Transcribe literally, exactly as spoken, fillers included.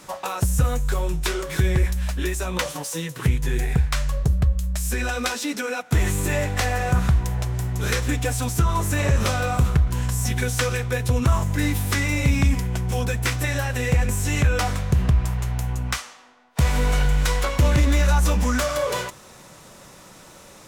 À cinquante degrés, les amorces vont s'hybrider. C'est la magie de la P C R, réplication sans erreur. Cycle se répète, on amplifie pour détecter l'A D N S I L. Polymérase au boulot.